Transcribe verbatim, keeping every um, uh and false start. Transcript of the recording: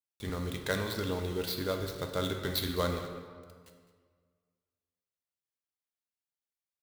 latinoamericanos de la Universidad Estatal de Pensilvania.